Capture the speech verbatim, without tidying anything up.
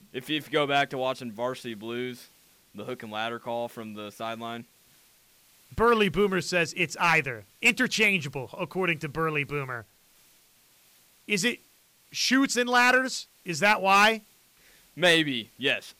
If you, if you go back to watching Varsity Blues, the hook and ladder call from the sideline. Burley Boomer says it's either. Interchangeable, according to Burley Boomer. Is it shoots and ladders? Is that why? Maybe, yes.